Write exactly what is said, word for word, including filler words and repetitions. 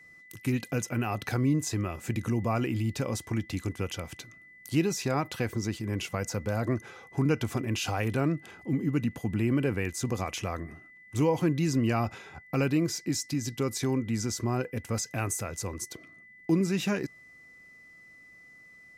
gilt als eine Art Kaminzimmer für die globale Elite aus Politik und Wirtschaft. Jedes Jahr treffen sich in den Schweizer Bergen Hunderte von Entscheidern, um über die Probleme der Welt zu beratschlagen. So auch in diesem Jahr. Allerdings ist die Situation dieses Mal etwas ernster als sonst. Unsicher ist